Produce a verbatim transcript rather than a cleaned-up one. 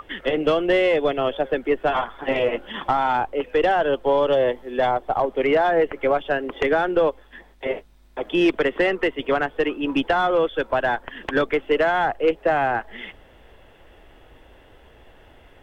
en donde, bueno, ya se empieza eh, a esperar por eh, las autoridades que vayan llegando eh, aquí presentes y que van a ser invitados para lo que será esta